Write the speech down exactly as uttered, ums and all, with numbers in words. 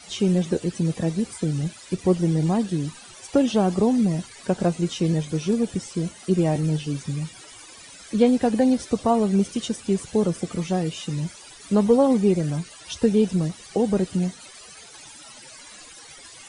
различие между этими традициями и подлинной магией столь же огромное, как различие между живописью и реальной жизнью. Я никогда не вступала в мистические споры с окружающими, но была уверена, что ведьмы, оборотни